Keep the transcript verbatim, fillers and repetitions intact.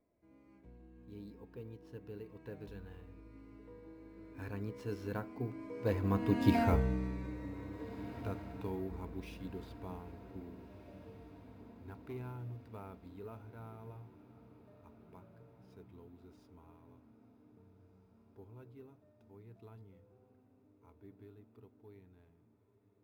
Její okenice byly otevřené. Hranice zraku ve hmatu ticha. Ta touha buší do spánků. Na piánu tvá víla hrála a pak se dlouze smála. Pohladila tvoje dlaně, aby byly propojené.